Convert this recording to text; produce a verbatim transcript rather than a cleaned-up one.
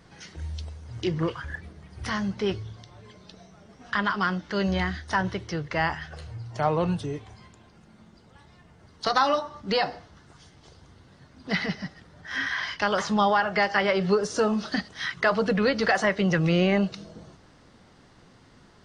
Ibu cantik, anak mantunya cantik juga. Calon, Cik. So tau lo, diam. Kalau semua warga kayak Ibu Sum, gak butuh duit juga saya pinjemin.